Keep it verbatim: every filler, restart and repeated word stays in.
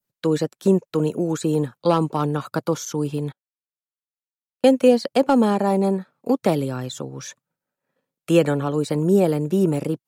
tuiset kinttuni uusiin lampaannahkatossuihin. Kenties epämääräinen uteliaisuus, tiedonhaluisen mielen viime